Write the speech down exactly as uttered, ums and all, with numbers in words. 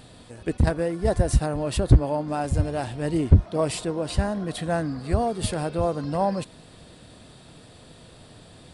به تبعیت از فرمایشات مقام معظم رهبری داشته باشن، میتونن یاد شهدا و نام